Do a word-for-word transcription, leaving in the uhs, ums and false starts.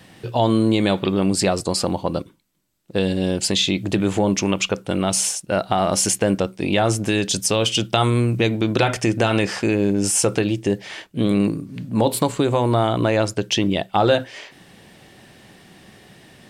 on nie miał problemu z jazdą samochodem. W sensie, gdyby włączył na przykład ten as, asystenta jazdy czy coś, czy tam jakby brak tych danych z satelity mocno wpływał na, na jazdę, czy nie. Ale